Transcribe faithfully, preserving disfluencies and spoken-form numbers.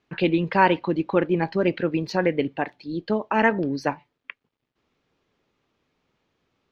anche l'incarico di coordinatore provinciale del partito a Ragusa.